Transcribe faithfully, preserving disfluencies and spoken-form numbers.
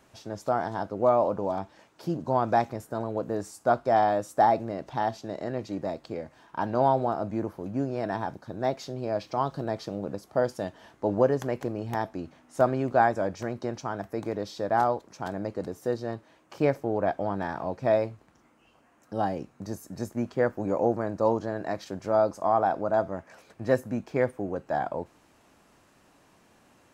and start and have the world, or do I keep going back and stealing with this stuck ass, stagnant, passionate energy back here? I know I want a beautiful union. I have a connection here, a strong connection with this person, but what is making me happy? Some of you guys are drinking, trying to figure this shit out, trying to make a decision. Careful that on that, okay? Like, just, just be careful. You're overindulging, extra drugs, all that, whatever. Just be careful with that, okay?